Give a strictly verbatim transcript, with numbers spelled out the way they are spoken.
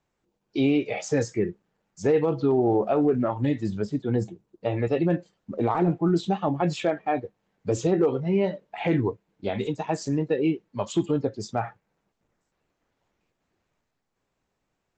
ايه احساس كده. زي برضو اول ما اغنيه ديسباسيتو نزلت، احنا تقريبا العالم كله سمعها ومحدش فاهم حاجه، بس هي الاغنيه حلوه، يعني انت حاسس ان انت ايه مبسوط وانت بتسمعها.